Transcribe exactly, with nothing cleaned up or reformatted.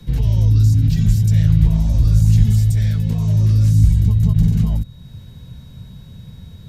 Ballers, Q-Town ballers, Q-Town ballers.